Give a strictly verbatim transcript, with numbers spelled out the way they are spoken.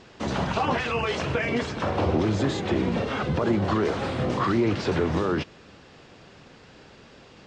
I'll handle these things. Resisting Buddy Griff creates a diversion.